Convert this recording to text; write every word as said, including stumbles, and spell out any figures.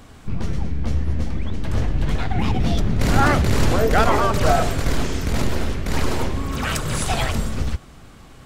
Got him on that.